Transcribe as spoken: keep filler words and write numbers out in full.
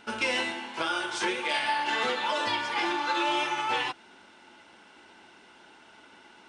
Country gal.